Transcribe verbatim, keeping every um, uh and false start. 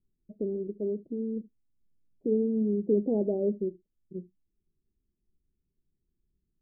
Assim, ele falou que tem um tempo aberto.